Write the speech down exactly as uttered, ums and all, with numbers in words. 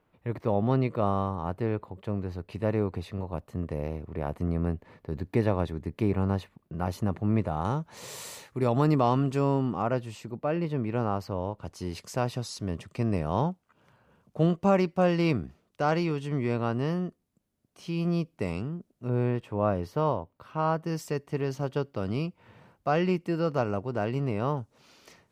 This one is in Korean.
이렇게 또 어머니가 아들 걱정돼서 기다리고 계신 것 같은데 우리 아드님은 또 늦게 자가지고 늦게 일어나시나 봅니다. 우리 어머니 마음 좀 알아주시고 빨리 좀 일어나서 같이 식사하셨으면 좋겠네요. 공팔이팔 님, 딸이 요즘 유행하는 티니땡을 좋아해서 카드 세트를 사줬더니 빨리 뜯어달라고 난리네요.